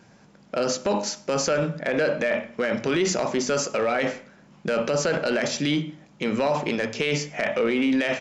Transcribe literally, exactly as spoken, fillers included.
A spokesperson added that when police officers arrived, the person allegedly involved in the case had already left